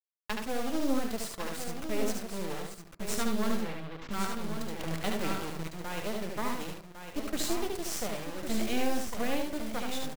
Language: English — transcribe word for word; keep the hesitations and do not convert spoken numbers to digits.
After a little more discourse and praise of the Lord, and some wondering which not wanted and every by everybody, he proceeded to say, with an air of grave reflection,